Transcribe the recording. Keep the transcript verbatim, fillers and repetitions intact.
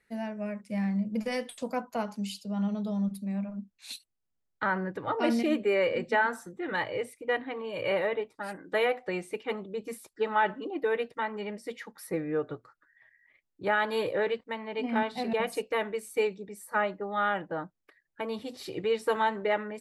Şeyler vardı yani. Bir de tokat da atmıştı bana, onu da unutmuyorum. Anladım ama şey Annem diye e, Cansu değil mi? Eskiden hani e, öğretmen dayak da yesek hani bir disiplin vardı. Yine de öğretmenlerimizi çok seviyorduk. Yani öğretmenlere karşı evet. gerçekten bir sevgi, bir saygı vardı. Hani hiç bir zaman ben